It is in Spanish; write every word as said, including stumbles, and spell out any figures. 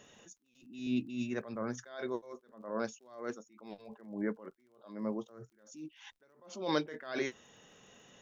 y, y de pantalones cargos, de pantalones suaves, así como que muy deportivo. También me gusta vestir así. De ropa sumamente cálida,